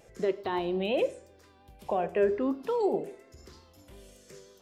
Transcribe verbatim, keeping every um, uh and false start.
The time is quarter to two.